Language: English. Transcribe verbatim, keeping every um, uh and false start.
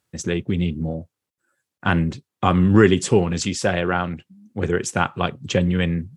this league. We need more. And I'm really torn, as you say, around whether it's that like genuine